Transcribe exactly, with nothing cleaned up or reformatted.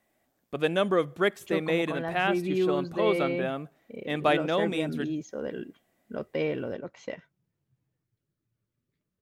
But the number of bricks they made in the past you shall impose de, on them, eh, and by no means... Re- o del hotel o de lo que sea.